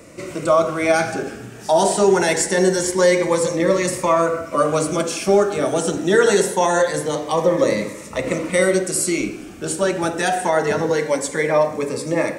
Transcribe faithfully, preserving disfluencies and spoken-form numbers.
The dog reacted. Also, when I extended this leg, it wasn't nearly as far, or it was much short, you know, it wasn't nearly as far as the other leg. I compared it to see. This leg went that far, the other leg went straight out with his neck.